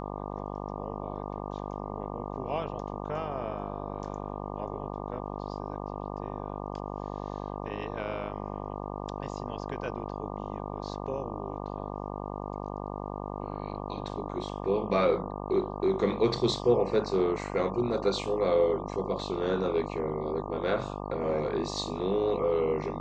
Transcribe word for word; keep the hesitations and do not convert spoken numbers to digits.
Bon, bah écoute, bon, bon courage en tout cas, euh, bravo en tout cas pour toutes ces activités. euh. Et, euh, et sinon, est-ce que tu as d'autres hobbies, euh, sport ou autre? Euh, autre que sport, bah, euh, euh, comme autre sport, en fait, euh, je fais un peu de natation là, une fois par semaine avec, euh, avec ma mère. Ouais. Euh, et sinon, euh, j'aime